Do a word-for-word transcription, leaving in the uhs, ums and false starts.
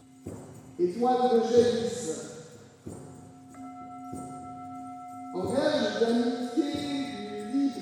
Étoile de Gélis. Engage d'amitié.